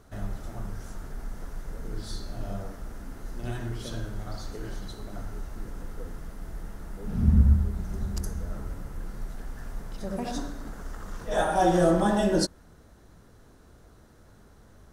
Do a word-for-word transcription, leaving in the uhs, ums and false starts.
It was uh, ninety percent of the concentrations were not. Question? Yeah, I, uh, my name is